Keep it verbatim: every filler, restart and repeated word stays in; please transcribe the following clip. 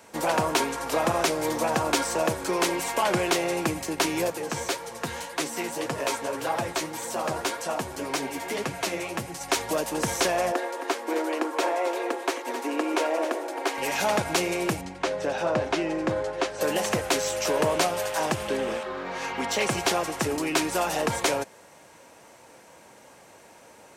Round we run around in circles, spiraling into the abyss. This is it, there's no light inside the tunnel. We did things, words were said. We're in pain in the air. It hurt me to hurt you, so let's get this trauma out the way. We chase each other till we lose our heads going.